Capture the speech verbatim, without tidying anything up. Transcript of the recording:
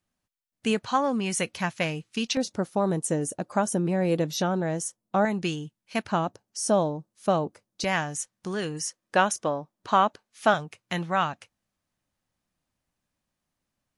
The Apollo Music Cafe features performances across a myriad of genres: R and B, hip-hop, soul, folk, jazz, blues, gospel, pop, funk, and rock.